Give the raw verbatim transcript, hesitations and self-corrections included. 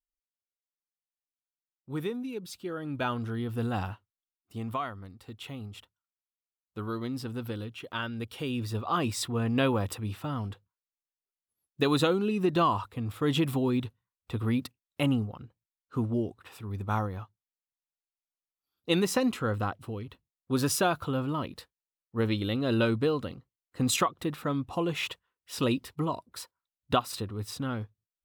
Within the obscuring boundary of the lair, the environment had changed. The ruins of the village and the caves of ice were nowhere to be found. There was only the dark and frigid void to greet anyone who walked through the barrier. In the centre of that void was a circle of light, revealing a low building constructed from polished slate blocks, dusted with snow,